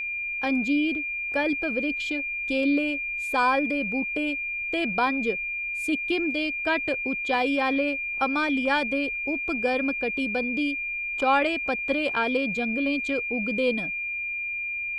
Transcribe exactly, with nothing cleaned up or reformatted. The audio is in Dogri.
अंजीर, कल्पवृक्ष, केले, साल दे बूह्टे ते बंझ, सिक्किम दे घट्ट उच्चाई आह्‌ले हमालिया दे उप गर्मकटिबंधी चौड़े पत्तरे आह्‌ले जंगलें च उगदे न।